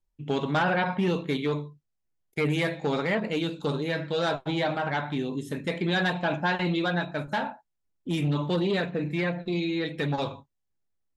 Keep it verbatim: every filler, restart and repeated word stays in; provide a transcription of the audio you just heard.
por más rápido que yo quería correr, ellos corrían todavía más rápido y sentía que me iban a alcanzar y me iban a alcanzar y no podía, sentía así el temor.